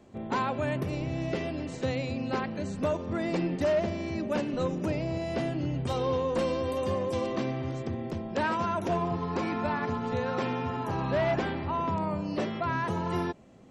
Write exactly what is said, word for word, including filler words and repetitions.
I went insane like the smoke ring day when the wind blows. Now I won't be back till later on if I do.